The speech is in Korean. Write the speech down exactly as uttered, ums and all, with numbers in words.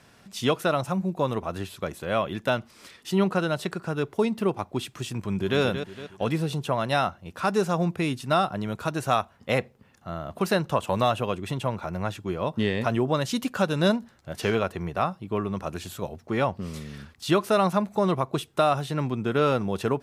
지역사랑 상품권으로 받으실 수가 있어요. 일단 신용카드나 체크카드 포인트로 받고 싶으신 분들은 어디서 신청하냐? 카드사 홈페이지나 아니면 카드사 앱 어, 콜센터 전화하셔가지고 신청 가능하시고요. 예. 단 요번에 시티카드는 제외가 됩니다. 이걸로는 받으실 수가 없고요. 음. 지역사랑 상품권을 받고 싶다 하시는 분들은 뭐 제로